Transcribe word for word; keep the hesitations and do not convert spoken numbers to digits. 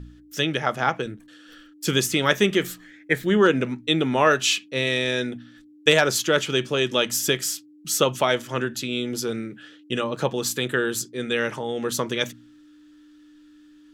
thing to have happen to this team. I think if if we were into, into March and they had a stretch where they played like six sub five hundred teams and, you know, a couple of stinkers in there at home or something, I think